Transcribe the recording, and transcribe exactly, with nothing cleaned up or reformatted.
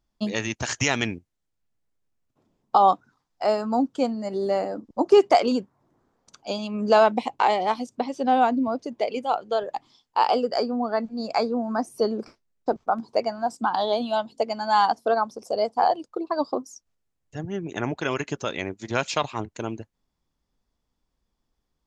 دي تاخديها مني. اه آه، ممكن ال... ممكن التقليد. يعني لو بح... احس بحس ان انا لو عندي موهبة التقليد هقدر اقلد اي مغني اي ممثل. ببقى محتاجة ان انا اسمع اغاني ولا محتاجة ان انا اتفرج على مسلسلات، هقلد كل حاجة وخلاص. تمام، انا ممكن اوريكي ط- يعني فيديوهات شرح عن الكلام ده.